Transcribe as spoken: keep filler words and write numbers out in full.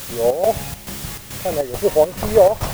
有，看来也是黄鸡哦。